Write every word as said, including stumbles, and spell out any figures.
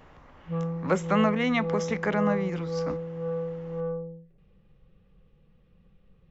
восстановление после коронавируса.